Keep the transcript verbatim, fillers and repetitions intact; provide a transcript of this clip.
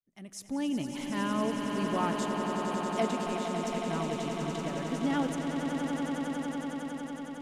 and explaining how we watch education and technology come together, because now it's